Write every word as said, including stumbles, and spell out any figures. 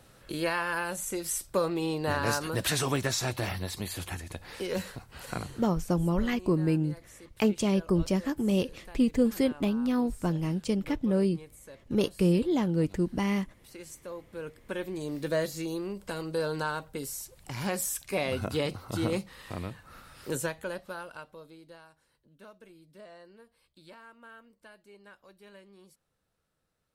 Já si vzpomínám. Ne, ne, nepřezouvejte se, to je nesmysl tady. Bỏ dòng máu lai của mình, anh trai cùng cha khác mẹ thì thường xuyên đánh nhau và ngáng chân khắp nơi. Mẹ kế là người thứ ba. Přistoupil k prvním dveřím, tam byl nápis hezké děti. Zaklepal a povídá: Dobrý den, já mám tady na oddělení